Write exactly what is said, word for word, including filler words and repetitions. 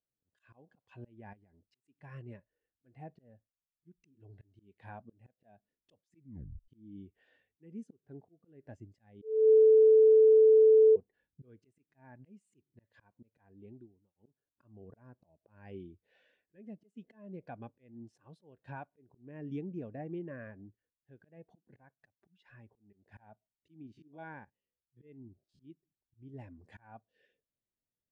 เขากับภรรยาอย่างเจสสิก้าเนี่ยมันแทบจะยุติลงทันทีครับมันแทบจะจบสิ้นลงทีในที่สุดทั้งคู่ก็เลยตัดสินใจโดยเจสสิก้าได้สิทธิ์นะครับในการเลี้ยงดูน้องอโมราต่อไปหลังจากเจสสิก้าเนี่ยกลับมาเป็นสาวโสดครับเป็นคุณแม่เลี้ยงเดี่ยวได้ไม่นานเธอก็ได้พบรักกับผู้ชายคนหนึ่งครับที่มีชื่อว่าเบนคิธมิแลมครับ